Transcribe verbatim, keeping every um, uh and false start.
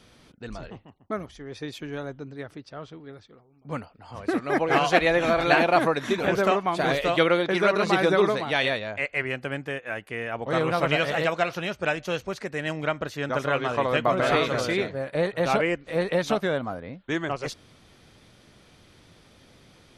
del Madrid. Bueno, si hubiese dicho yo ya le tendría fichado, se hubiera sido la bomba. Bueno, no, eso no, porque no. Eso sería declararle la guerra a Florentino. Es de broma, o sea, justo, yo creo que quiere una transición dulce. Ya, ya, ya. Eh, evidentemente hay que abocar Oye, los sonidos, cosa, hay eh, que abocar los sonidos, pero ha dicho después que tiene un gran presidente del Real Madrid. ¿Eh? Sí, sí. sí. Es, David, es, es socio no, del Madrid. Dime. No, es,